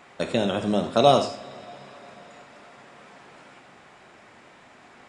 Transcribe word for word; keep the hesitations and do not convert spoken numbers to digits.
كان عثمان خلاص